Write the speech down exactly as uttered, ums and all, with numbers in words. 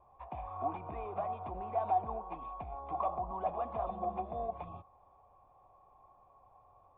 Ulipe banitumira manudi tukabudula twanja mu movie